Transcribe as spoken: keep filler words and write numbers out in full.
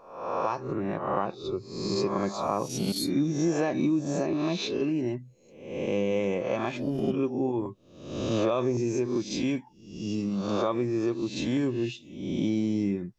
Você começa a falar. E o design, e o design mais ali, né? É, é mais para um público jovens executivos, jovens executivos e